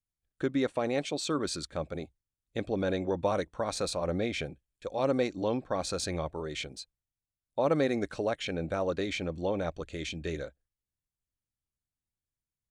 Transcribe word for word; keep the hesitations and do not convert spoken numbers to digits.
Could be a financial services company implementing robotic process automation to automate loan processing operations, automating the collection and validation of loan application data.